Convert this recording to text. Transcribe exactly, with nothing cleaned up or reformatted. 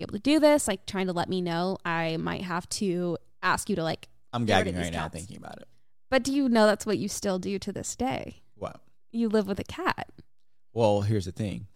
able to do this, like trying to let me know, I might have to ask you to like, I'm gagging right now thinking about it. But do you know that's what you still do to this day? What? You live with a cat. Well, here's the thing.